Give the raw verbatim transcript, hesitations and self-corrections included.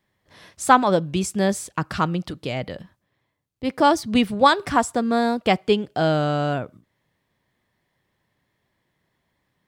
some of the business are coming together. Because with one customer getting a